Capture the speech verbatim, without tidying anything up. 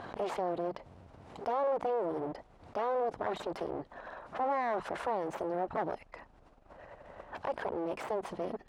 he shouted. Down with England, down with Washington, hurrah for France and the Republic. I couldn't make sense of it.